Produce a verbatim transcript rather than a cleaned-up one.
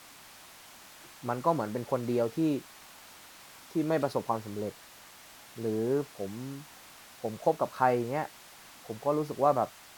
มันก็เหมือนเป็นคนเดียวที่ที่ไม่ประสบความสำเร็จหรือผมผมคบกับใครเงี้ยผมก็รู้สึกว่าแบบ